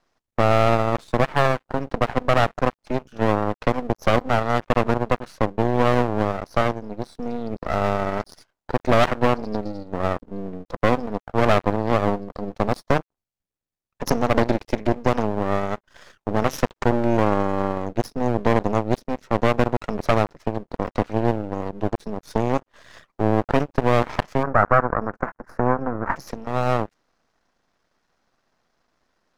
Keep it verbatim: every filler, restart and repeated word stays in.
فالصراحة كنت بحب ألعب كورة كتير، آه، كانت بتساعدني على إن أنا أفرغ برضه الطاقة السلبية، وأساعد إن جسمي يبقى كتلة واحدة من ال من أنت فاهم من القوة العضلية أو الم- المتناسقة، بحيث إن أنا بجري كتير جدا و- وبنشط كل آه، جسمي والدورة الدموية في جسمي، فده برضه كان بيساعد على تفريغ الض- تفريغ الضغوط النفسية. وكنت ب- حرفيا بعدها ببقى مرتاح نفسيا، وبحس إن أنا